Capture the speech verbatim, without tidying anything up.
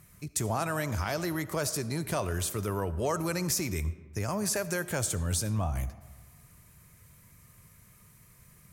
To honoring highly requested new colors for their award-winning seating, they always have their customers in mind.